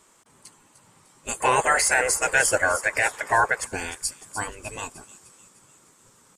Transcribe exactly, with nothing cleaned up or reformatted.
The father sends the visitor to get the garbage bags from the mother.